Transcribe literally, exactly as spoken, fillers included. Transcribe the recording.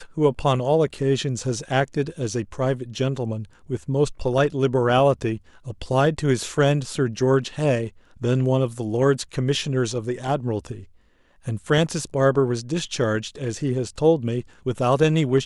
who upon all occasions has acted as a private gentleman with most polite liberality, applied to his friend Sir George Hay, then one of the Lords Commissioners of the Admiralty, and Francis Barber was discharged, as he has told me, without any wish